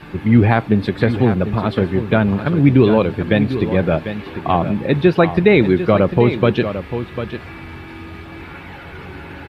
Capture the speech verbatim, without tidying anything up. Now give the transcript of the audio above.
if you have been successful in the past, or if you've done, I mean, we do a lot of events together. Um, just like today, we've got a post-budget